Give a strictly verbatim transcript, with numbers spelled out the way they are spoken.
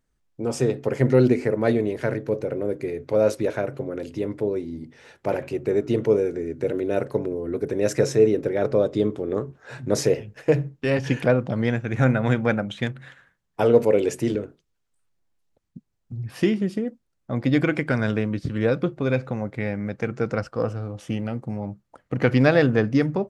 No sé, por ejemplo, el de Hermione en Harry Potter, ¿no? De que puedas viajar como en el tiempo y para que te dé tiempo de, de terminar como lo que tenías que hacer y entregar todo a tiempo, ¿no? No sé, Sí, sí, claro, también sería una muy buena opción. algo por el estilo. Sí, sí, sí. Aunque yo creo que con el de invisibilidad, pues podrías como que meterte otras cosas o así, ¿no? Como, porque al final el del tiempo